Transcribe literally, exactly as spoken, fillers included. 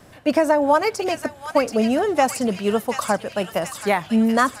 Because I wanted to make the point, when you invest in a beautiful carpet like this, yeah. nothing